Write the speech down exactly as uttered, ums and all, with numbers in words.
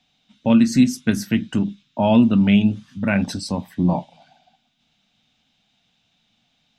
Policies specific to all the main branches of law.